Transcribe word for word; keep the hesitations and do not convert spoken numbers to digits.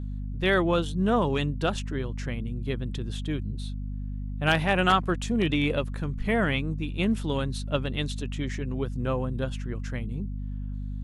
There was no industrial training given to the students, and I had an opportunity of comparing the influence of an institution with no industrial training